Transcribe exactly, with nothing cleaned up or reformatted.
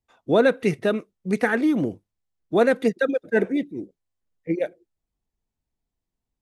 ولا بتهتم بتعليمه، ولا بتهتم بتربيته. هي